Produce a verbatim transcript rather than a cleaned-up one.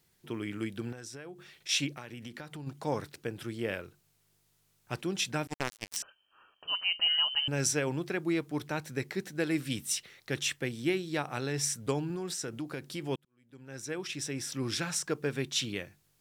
lui Dumnezeu și a ridicat un cort pentru el. Atunci David a zis: Dumnezeu nu trebuie purtat decât de leviți, căci pe ei i-a ales Domnul să ducă chivotul lui Dumnezeu și să-i slujească pe vecie.